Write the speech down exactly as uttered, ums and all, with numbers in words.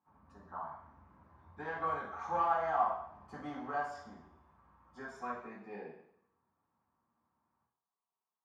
to God. They are going to cry out to be rescued, just like they did